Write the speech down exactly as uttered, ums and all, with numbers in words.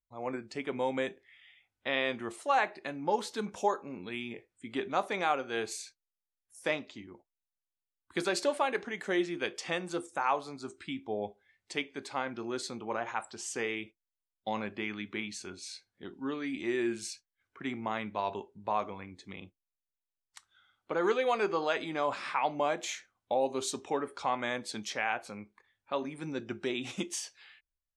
I wanted to take a moment and reflect, and most importantly, if you get nothing out of this, thank you. Because I still find it pretty crazy that tens of thousands of people take the time to listen to what I have to say on a daily basis. It really is pretty mind-boggling to me. But I really wanted to let you know how much all the supportive comments and chats and hell, even the debates